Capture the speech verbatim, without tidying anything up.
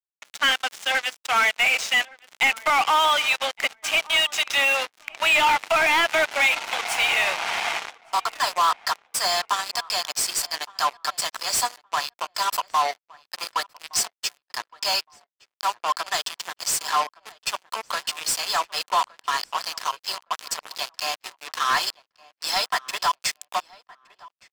time of service to our nation, and for all you will continue to do. We are forever grateful to you. 我咁係話感謝拜登嘅歷史性嘅領導，感謝佢一生為國家服務，佢哋永遠心存感激。當我咁嚟轉場嘅時候，仲高舉住寫有美國同埋我哋投票我哋就會贏嘅標語牌，而喺民主黨全國